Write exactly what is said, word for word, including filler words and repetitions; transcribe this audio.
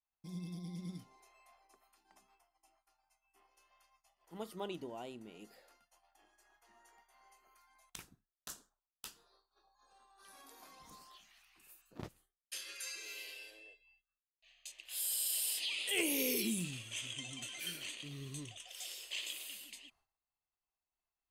How much money do I make?